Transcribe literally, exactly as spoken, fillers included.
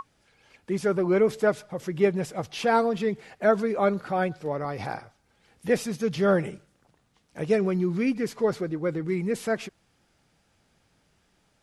These are the little steps of forgiveness, of challenging every unkind thought I have. This is the journey. Again, when you read this course, whether you're reading this section,